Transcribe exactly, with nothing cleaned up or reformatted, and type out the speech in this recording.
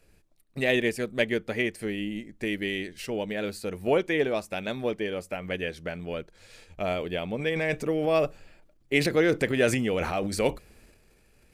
Ugye egyrészt megjött a hétfői tévé show, ami először volt élő, aztán nem volt élő, aztán vegyesben volt uh, ugye a Monday Night Raw-val, és akkor jöttek ugye az In Your House-ok,